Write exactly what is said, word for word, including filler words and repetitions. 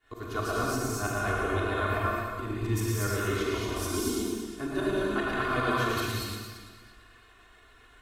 of adjustments that I will have in this variation of the scene, and then I can either choose